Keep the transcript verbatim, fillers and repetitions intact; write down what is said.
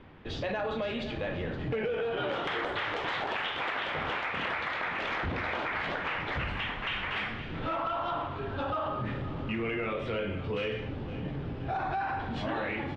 And that was my Easter that year. You want to go outside and play? All right.